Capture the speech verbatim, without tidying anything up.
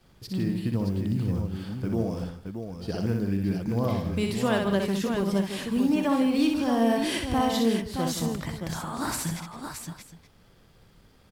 Ce qui est écrit dans les livres, mais bon, euh, mais bon, c'est bien d'aller du lac noir. Mais toujours la bande à facho pour dire oui, mais dans les livres, euh, page soixante-quatorze.